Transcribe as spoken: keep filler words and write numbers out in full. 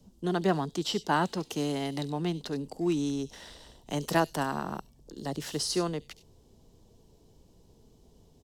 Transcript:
Non abbiamo anticipato che nel momento in cui è entrata la riflessione p